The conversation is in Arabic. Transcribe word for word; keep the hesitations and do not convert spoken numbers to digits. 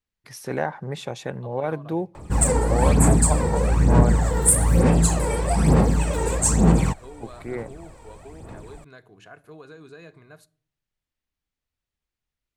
السلاح مش عشان الله ينور موارده، عليك. موارده أقوى من مواردك. هو أوكي. أخوك وأخوك وابنك ومش عارف، هو زيه زيك من نفس